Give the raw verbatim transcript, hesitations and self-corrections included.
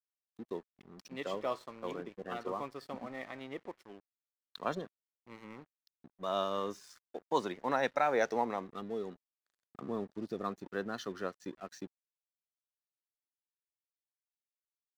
Túto čítal. Nečítal som nikdy. A dokonca som o nej ani nepočul. Vážne? Mhm. Pozri, ona je práve, ja to mám na, na mojom na mojom kurze v rámci prednášok, že ak si, ak si